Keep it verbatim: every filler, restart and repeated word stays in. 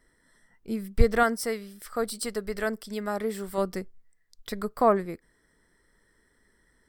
I w Biedronce, wchodzicie do Biedronki, nie ma ryżu, wody, czegokolwiek.